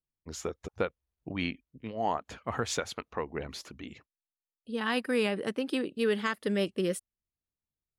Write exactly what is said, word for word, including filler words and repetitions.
that that we want our assessment programs to be. Yeah, I agree. I, I think you you would have to make the